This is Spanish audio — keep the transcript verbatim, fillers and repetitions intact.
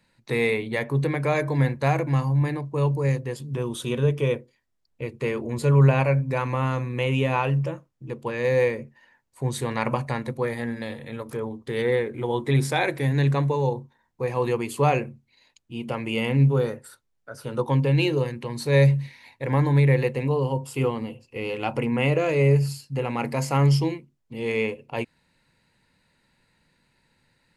Este, ya que usted me acaba de comentar, más o menos puedo pues des- deducir de que este, un celular gama media alta le puede funcionar bastante pues en, eh, en lo que usted lo va a utilizar, que es en el campo pues audiovisual y también pues haciendo contenido. Entonces, hermano, mire, le tengo dos opciones. Eh, la primera es de la marca Samsung. Eh, hay